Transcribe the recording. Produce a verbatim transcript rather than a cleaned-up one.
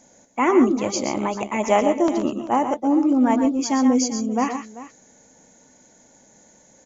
دم میکشه، مگه عجله داریم؟ بعد عمری اومدیم پیشم بشینیم وقت